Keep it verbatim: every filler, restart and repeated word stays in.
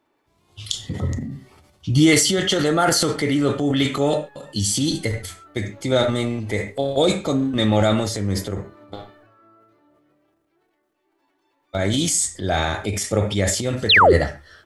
dieciocho de marzo, querido público, y sí, efectivamente, hoy conmemoramos en nuestro país la expropiación petrolera.